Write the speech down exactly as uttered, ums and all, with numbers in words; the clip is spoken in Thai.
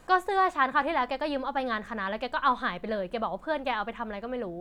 ก็เสื้อฉันคราวที่แล้วแกก็ยืมเอาไปงานคณะแล้วแกก็เอาหายไปเลยแกบอกว่าเพื่อนแกเอาไปทำอะไรก็ไม่รู้